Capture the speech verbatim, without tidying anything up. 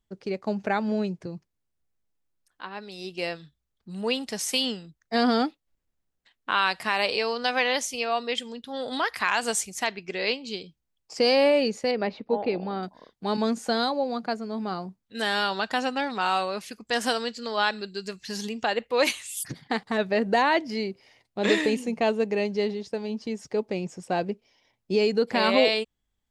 Eu queria comprar muito. Ah, amiga, muito assim? Aham. Ah, cara, eu, na verdade, assim, eu almejo muito um- uma casa, assim, sabe, grande. Sei, sei, mas tipo o quê? Uma, Oh, uma mansão ou uma casa normal? não, uma casa normal. Eu fico pensando muito no, ah, meu Deus, eu preciso limpar depois. É verdade. Quando eu penso em casa grande, é justamente isso que eu penso, sabe? E aí do carro, É.